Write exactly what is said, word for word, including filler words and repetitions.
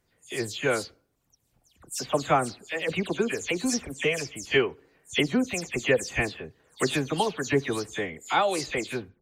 is just sometimes, and people do this. They do this in fantasy too. They do things to get attention, which is the most ridiculous thing. I always say just